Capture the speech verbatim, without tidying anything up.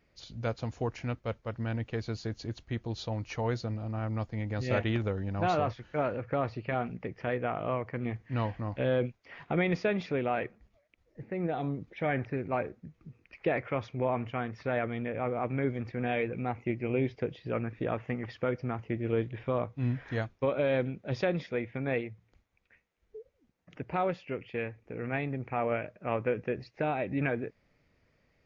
that's unfortunate, but but in many cases it's it's people's own choice, and, and I have nothing against yeah. that either, you know. No, so. that's of course, of course you can't dictate that at all, can you? No, no. Um, I mean, essentially, like the thing that I'm trying to like to get across what I'm trying to say. I mean, I, I'm moving to an area that Matthew Deleuze touches on. If you, I think you've spoke to Matthew Deleuze before. Mm, yeah. But um, essentially, for me, the power structure that remained in power, or that that started, you know, that